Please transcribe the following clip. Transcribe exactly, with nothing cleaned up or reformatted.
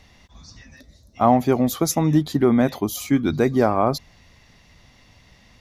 À environ soixante-dix kilomètres au sud d'Aguiara se trouve le cratère Io.